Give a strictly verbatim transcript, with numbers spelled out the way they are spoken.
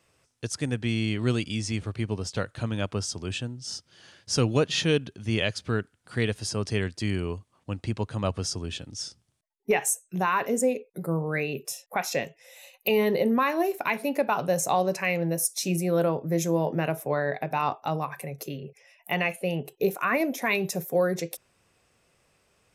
it's going to be really easy for people to start coming up with solutions. So what should the expert creative facilitator do when people come up with solutions? Yes, that is a great question. And in my life, I think about this all the time in this cheesy little visual metaphor about a lock and a key. And I think if I am trying to forge a